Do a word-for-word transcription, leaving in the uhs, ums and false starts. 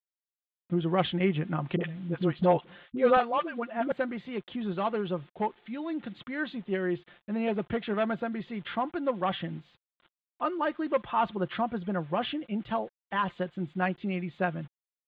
He was a Russian agent. No, I'm kidding. That's what he's told. He goes, I love it when M S N B C accuses others of, quote, fueling conspiracy theories, and then he has a picture of M S N B C, Trump and the Russians. Unlikely but possible that Trump has been a Russian intel asset since nineteen eighty-seven.